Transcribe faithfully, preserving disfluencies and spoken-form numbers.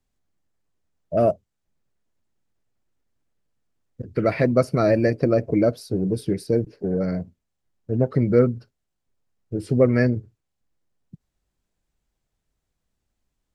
اه، كنت بحب اسمع اللي لايك كولابس ولوس يور سيلف وموكن بيرد وسوبرمان.